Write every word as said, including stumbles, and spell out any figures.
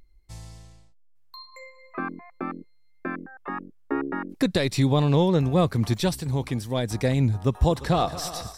Good day to you one and all, and welcome to Justin Hawkins Rides Again, the podcast.